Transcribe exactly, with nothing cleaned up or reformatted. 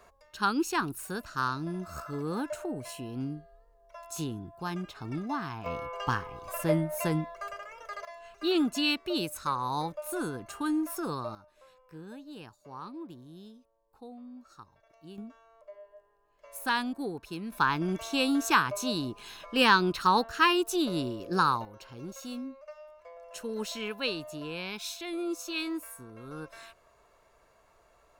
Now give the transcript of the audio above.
丞相祠堂何处寻？锦官城外柏森森。映阶碧草自春色，隔叶黄鹂空好音。三顾频繁天下计，两朝开济老臣心。出师未捷身先死，